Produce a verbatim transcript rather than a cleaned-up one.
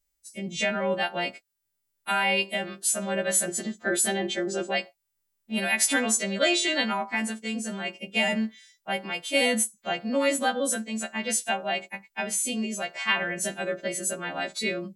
in general that like I am somewhat of a sensitive person in terms of like, you know, external stimulation and all kinds of things. And like, again, like my kids, like noise levels and things. I just felt like I, I was seeing these like patterns in other places of my life too.